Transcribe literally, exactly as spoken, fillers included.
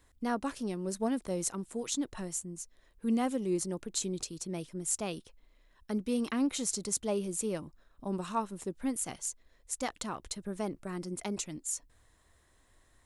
Now Buckingham was one of those unfortunate persons who never lose an opportunity to make a mistake, and being anxious to display his zeal on behalf of the princess, stepped up to prevent Brandon's entrance.